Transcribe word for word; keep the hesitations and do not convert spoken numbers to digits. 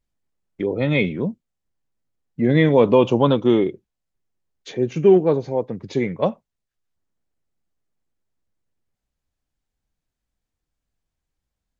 여행의 이유? 여행의 이유가 너 저번에 그 제주도 가서 사왔던 그 책인가?